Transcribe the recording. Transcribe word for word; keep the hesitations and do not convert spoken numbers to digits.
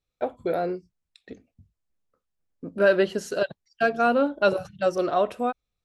Auch cool an. Die, wel- welches äh, da gerade? Also hast du da so einen Autor?